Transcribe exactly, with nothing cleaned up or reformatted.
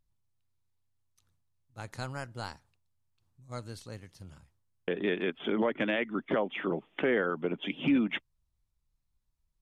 by Conrad Black. More of this later tonight. It, it's like an agricultural fair, but it's a huge